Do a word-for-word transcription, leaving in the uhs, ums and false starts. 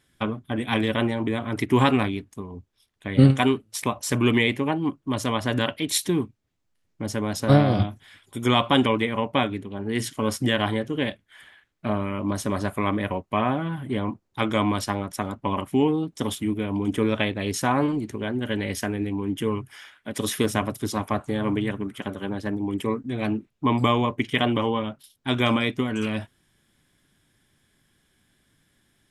apa, ada aliran yang bilang anti Tuhan lah gitu. Kayak Hmm. kan sel- sebelumnya itu kan masa-masa Dark Age tuh, masa-masa Ah, kegelapan kalau di Eropa gitu kan. Jadi kalau sejarahnya tuh kayak eh, masa-masa kelam Eropa yang agama sangat-sangat powerful, terus juga muncul Renaissance gitu kan. Renaissance ini muncul, eh, terus filsafat-filsafatnya, pemikiran-pemikiran Renaissance ini muncul dengan membawa pikiran bahwa agama itu adalah